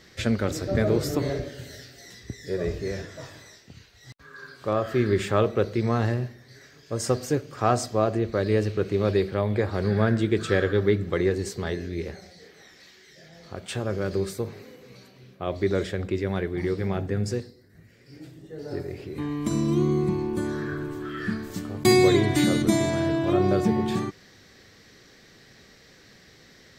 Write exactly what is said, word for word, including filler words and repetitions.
दर्शन कर सकते हैं दोस्तों। ये देखिए काफ़ी विशाल प्रतिमा है और सबसे ख़ास बात ये पहली ऐसी प्रतिमा देख रहा हूँ कि हनुमान जी के चेहरे पे भी एक बढ़िया सी स्माइल भी है। अच्छा लग रहा है दोस्तों, आप भी दर्शन कीजिए हमारे वीडियो के माध्यम से। ये देखिए काफ़ी बड़ी विशाल प्रतिमा है और अंदर से कुछ